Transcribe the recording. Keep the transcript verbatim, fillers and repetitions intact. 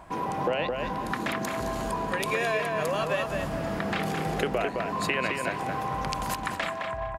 Right? Right? Pretty good. I love it. Goodbye. Goodbye. See you next time.